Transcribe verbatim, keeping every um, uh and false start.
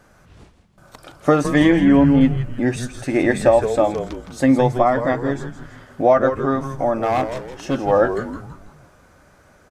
For this video, you will need your, to get yourself some single firecrackers. Waterproof or not, should work.